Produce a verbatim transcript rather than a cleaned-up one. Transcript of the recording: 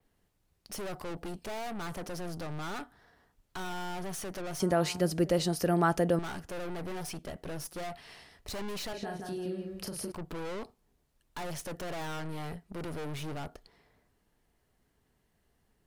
si to koupíte, máte to zase doma a zase je to vlastně další ta zbytečnost, kterou máte doma a kterou nevynosíte. Prostě přemýšlet nad tím, co si kupuju a jestli to reálně budu využívat.